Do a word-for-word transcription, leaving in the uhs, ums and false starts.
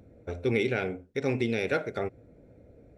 Tôi nghĩ là cái thông tin này rất là cần